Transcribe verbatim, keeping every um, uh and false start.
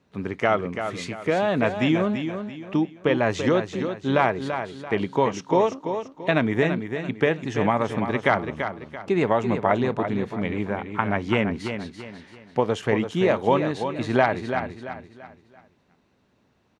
των Τρικάλων, φυσικά εναντίον του Πελαζιώτη Λάρισα. Τελικό σκορ ένα μηδέν υπέρ της ομάδας των Τρικάλων. Και διαβάζουμε πάλι από την εφημερίδα Αναγέννηση. Ποδοσφαιρικοί αγώνες εις Λάρισα.